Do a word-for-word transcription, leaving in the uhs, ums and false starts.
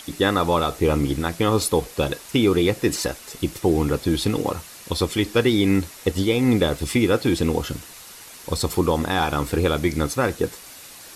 Det kan gärna vara att pyramiderna kunde ha stått där teoretiskt sett i tvåhundratusen år. Och så flyttade in ett gäng där för fyra tusen år sedan. Och så får de äran för hela byggnadsverket.